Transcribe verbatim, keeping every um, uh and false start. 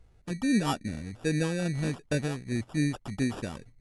I do not know if the Nyan has ever refused to do so.